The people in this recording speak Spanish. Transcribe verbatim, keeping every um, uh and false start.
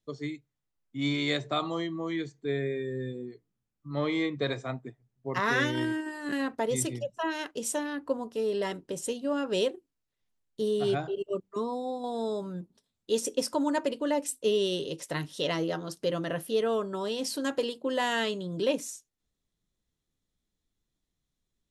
sí, y está muy, muy, este, muy interesante, porque, Ah, sí, parece que sí, esa, esa como que la empecé yo a ver, eh, ajá, pero no, es, es como una película ex- eh, extranjera, digamos, pero me refiero, no es una película en inglés.